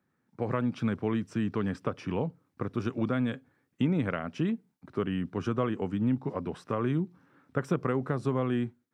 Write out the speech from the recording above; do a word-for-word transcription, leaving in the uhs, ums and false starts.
pohraničnej polícii to nestačilo, pretože údajne iní hráči, ktorí požiadali o výnimku a dostali ju, tak sa preukazovali